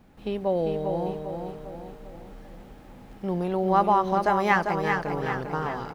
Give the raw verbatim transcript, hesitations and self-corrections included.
พี่โบหนูไม่รู้ว่าบอสเขาจะไม่อยากแต่งงานกับหนูหรือเปล่า